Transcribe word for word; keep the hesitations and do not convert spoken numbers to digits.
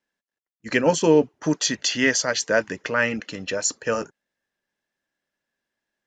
You can also put it here such that the client can just pair